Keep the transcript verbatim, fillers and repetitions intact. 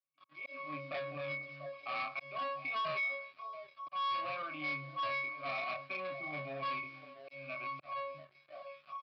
recycling. Uh, I don't feel like popularity is uh, a thing to avoid in and of itself.